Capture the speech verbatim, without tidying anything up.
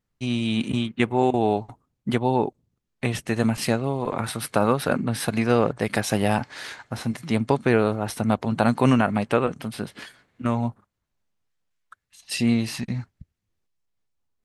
y, y llevo, llevo este, demasiado asustado. O sea, no he salido de casa ya bastante tiempo, pero hasta me apuntaron con un arma y todo. Entonces, no, sí, sí.